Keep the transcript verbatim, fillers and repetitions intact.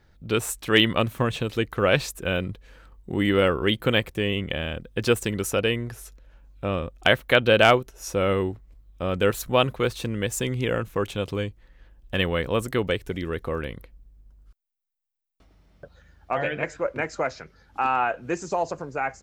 the stream unfortunately crashed and we were reconnecting and adjusting the settings. Uh, I've cut that out, so uh, there's one question missing here, unfortunately. Anyway, let's go back to the recording. Okay, next next question. Uh, this is also from Zach